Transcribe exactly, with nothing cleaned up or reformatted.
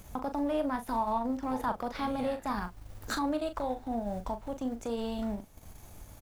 เราก็ต้องรีบมาซ้อมโทรศัพท์ก็แทบไม่ได้จับเขาไม่ได้โกหกเขาพูดจริงๆ